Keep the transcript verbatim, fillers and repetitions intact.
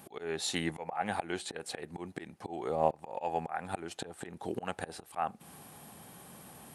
øh, sige, hvor mange har lyst til at tage et mundbind på, og, og hvor mange har lyst til at finde coronapasset frem.